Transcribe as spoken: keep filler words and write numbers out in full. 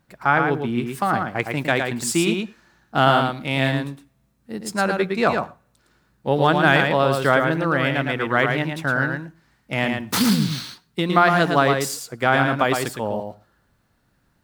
I will be fine. I think I can see, um, and it's not a big deal. Well, one night while I was driving in the rain, I made a right-hand turn, and in my headlights, a guy on a bicycle